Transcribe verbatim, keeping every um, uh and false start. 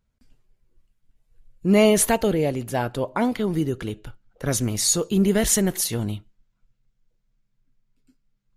Ne è stato realizzato anche un videoclip, trasmesso in diverse nazioni.